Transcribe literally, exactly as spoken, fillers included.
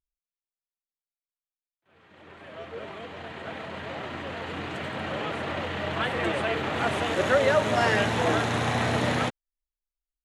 The three oh line.